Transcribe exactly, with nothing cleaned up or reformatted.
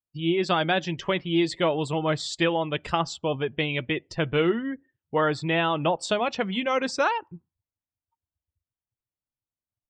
years. I imagine twenty years ago it was almost still on the cusp of it being a bit taboo, whereas now not so much. Have you noticed that?